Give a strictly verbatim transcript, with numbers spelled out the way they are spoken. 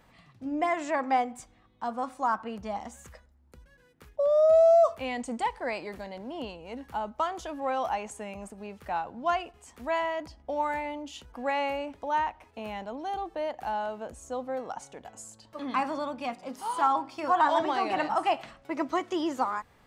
measurement of a floppy disk. Ooh. And to decorate, you're going to need a bunch of royal icings. We've got white, red, orange, gray, black, and a little bit of silver luster dust. Mm. I have a little gift. It's so cute. Hold on, oh let me go goodness. get them. Okay, we can put these on.